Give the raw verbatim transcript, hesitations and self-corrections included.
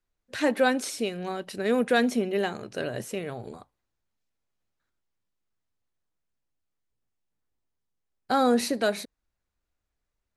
太专情了，只能用专情这两个字来形容了。嗯，是的，是。